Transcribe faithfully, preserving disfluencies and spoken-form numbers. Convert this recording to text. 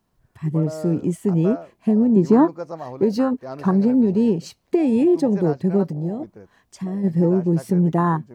받을 수 있으니 행운이죠. 요즘 경쟁률이 십 대 일 정도 되거든요. 잘 배우고 있습니다.